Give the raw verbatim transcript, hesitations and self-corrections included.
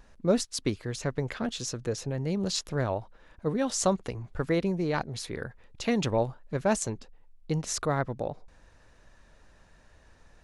Most speakers have been conscious of this in a nameless thrill, a real something pervading the atmosphere, tangible, evanescent, indescribable.